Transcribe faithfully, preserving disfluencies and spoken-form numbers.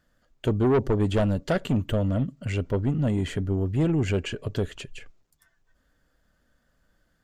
To było powiedziane takim tonem, że powinno jej się było wielu rzeczy odechcieć.